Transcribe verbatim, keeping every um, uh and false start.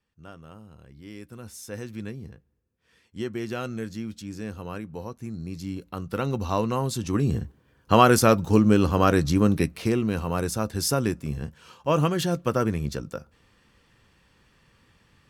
ना ना, ये इतना सहज भी नहीं है। ये बेजान निर्जीव चीजें हमारी बहुत ही निजी अंतरंग भावनाओं से जुड़ी हैं, हमारे साथ घुल मिल हमारे जीवन के खेल में हमारे साथ हिस्सा लेती हैं और हमें शायद पता भी नहीं चलता।